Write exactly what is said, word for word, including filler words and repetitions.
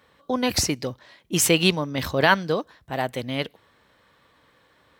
un éxito y seguimos mejorando para tener